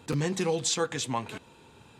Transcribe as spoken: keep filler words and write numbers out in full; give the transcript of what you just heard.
Demented old circus monkey.